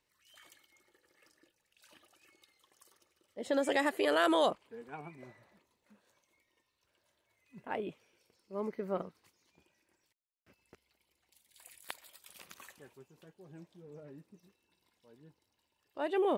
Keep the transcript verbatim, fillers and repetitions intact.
Deixa nossa garrafinha lá, amor. Pegar lá mesmo. Tá aí. Vamos que vamos. Qualquer coisa você sai correndo por aí. Pode ir? Pode, amor.